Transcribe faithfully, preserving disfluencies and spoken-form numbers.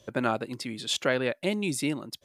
webinar that interviews Australia and New Zealand's